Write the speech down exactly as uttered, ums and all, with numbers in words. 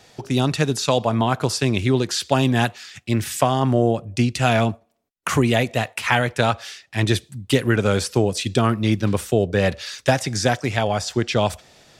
The Untethered Soul by Michael Singer. He will explain that in far more detail, create that character, and just get rid of those thoughts. You don't need them before bed. That's exactly how I switch off.